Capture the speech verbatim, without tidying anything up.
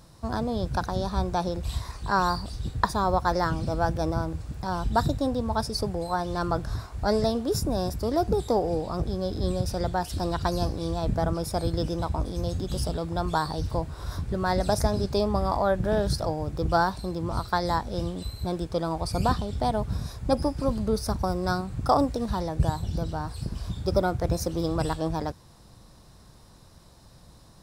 ano eh, kakayahan dahil uh, asawa ka lang, diba, ganon. Uh, bakit hindi mo kasi subukan na mag online business tulad nito? Oh, ang ingay-ingay sa labas, kanya-kanyang ingay, pero may sarili din akong ingay dito sa loob ng bahay ko. Lumalabas lang dito yung mga orders, oh, diba, hindi mo akalain nandito lang ako sa bahay, pero nagpo-produce ako ng kaunting halaga, diba. Hindi ko naman pwede sabihin malaking halaga.